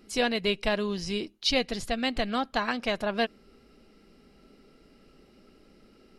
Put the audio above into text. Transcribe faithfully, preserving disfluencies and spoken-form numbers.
La tradizione dei Carusi ci è tristemente nota anche attraverso